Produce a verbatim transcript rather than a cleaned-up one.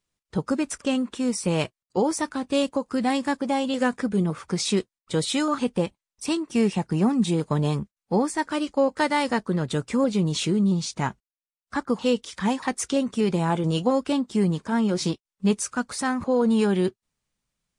特別研究生、大阪帝国大学大理学部の副手、助手を経て、せんきゅうひゃくよんじゅうごねん、大阪理工科大学の助教授に就任した。核兵器開発研究であるに号研究に関与し、熱拡散砲による